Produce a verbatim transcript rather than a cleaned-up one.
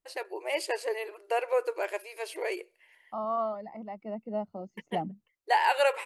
خشب قماش عشان الضربة تبقى خفيفة شوية. اه لا لا كده كده خلاص يسلم. لا، اغرب